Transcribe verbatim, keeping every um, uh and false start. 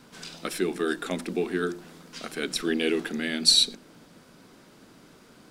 I feel very comfortable here. I've had three NATO commands.